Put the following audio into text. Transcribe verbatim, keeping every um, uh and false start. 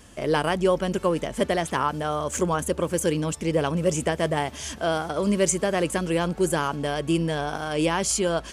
la radio, pentru că, uite, fetele astea frumoase, profesorii noștri de la Universitatea, de, uh, Universitatea Alexandru Ioan Cuza din uh, Iași,